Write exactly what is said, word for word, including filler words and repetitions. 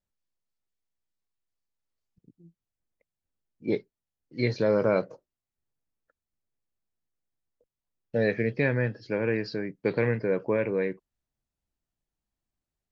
Y, y es la verdad. No, definitivamente, es la verdad, yo estoy totalmente de acuerdo ahí